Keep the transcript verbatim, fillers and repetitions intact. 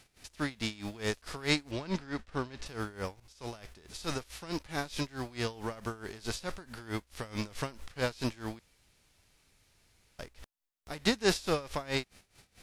three D with create one group per material selected. So the front passenger wheel rubber is a separate group from the front passenger wheel. Like, I did this so if I